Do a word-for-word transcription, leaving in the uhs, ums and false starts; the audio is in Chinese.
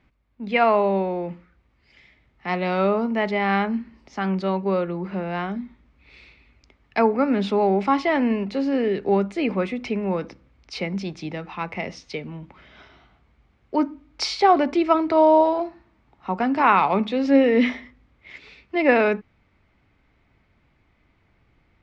Yo Hello 大家上周过得如何啊？哎，我跟你们说，我发现就是我自己回去听我前几集的 podcast 节目，我笑的地方都好尴尬哦，就是那个